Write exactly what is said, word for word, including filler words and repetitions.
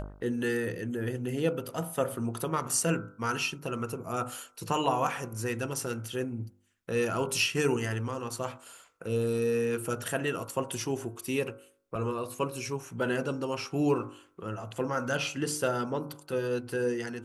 ان ان ان هي بتاثر في المجتمع بالسلب. معلش انت لما تبقى تطلع واحد زي ده مثلا ترند، آه، او تشهره يعني بمعنى صح، فتخلي الاطفال تشوفه كتير. فلما الاطفال تشوف بني ادم ده مشهور، الاطفال ما عندهاش لسه منطق ت... ت... يعني